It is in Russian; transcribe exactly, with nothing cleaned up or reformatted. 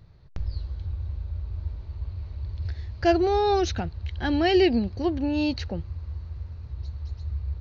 кормушка а мы любим клубничку